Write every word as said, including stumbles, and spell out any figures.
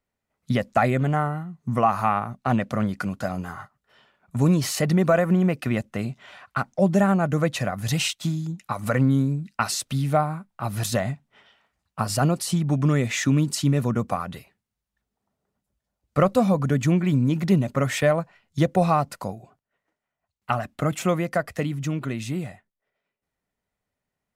Je tajemná, vlahá a neproniknutelná. Voní sedmi barevnými květy a od rána do večera vřeští a vrní a zpívá a vře a za nocí bubnuje šumícími vodopády. Pro toho, kdo džunglí nikdy neprošel, je pohádkou. Ale pro člověka, který v džungli žije,